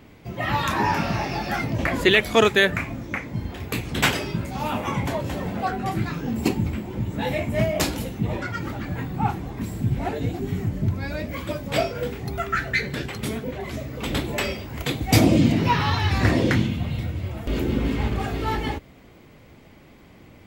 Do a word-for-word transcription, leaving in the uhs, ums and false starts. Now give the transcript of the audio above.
select করতে